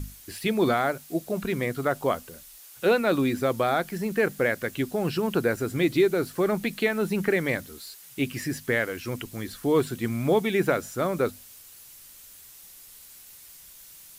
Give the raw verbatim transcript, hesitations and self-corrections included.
estimular o cumprimento da cota. Ana Luísa Baques interpreta que o conjunto dessas medidas foram pequenos incrementos e que se espera, junto com o esforço de mobilização das